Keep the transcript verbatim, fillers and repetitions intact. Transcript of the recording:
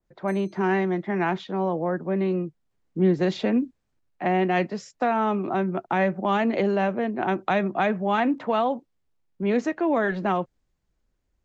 twenty-time international award-winning musician. And I just, um, I'm, I've won eleven, I'm, I'm, I've won twelve music awards now.